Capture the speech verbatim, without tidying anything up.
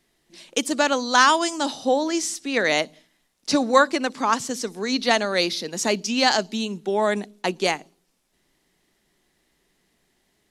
It's about allowing the Holy Spirit to work in the process of regeneration, this idea of being born again.